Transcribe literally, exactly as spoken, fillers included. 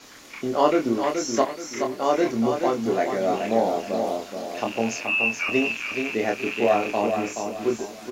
In order to in order to so, so, in order to move on to like a more of a kampung, I think they have to put all these